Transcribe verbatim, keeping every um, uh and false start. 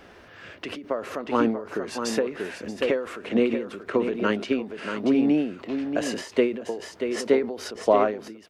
To keep our frontline workers safe and care for Canadians with COVID nineteen, we need a sustainable, stable supply of these